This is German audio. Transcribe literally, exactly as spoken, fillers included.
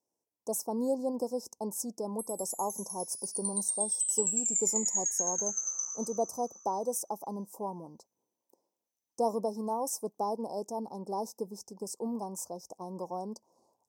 Das Familiengericht entzieht der Mutter das Aufenthaltsbestimmungsrecht sowie die Gesundheitssorge und überträgt beides auf einen Vormund. Darüber hinaus wird beiden Eltern ein gleichgewichtiges Umgangsrecht eingeräumt,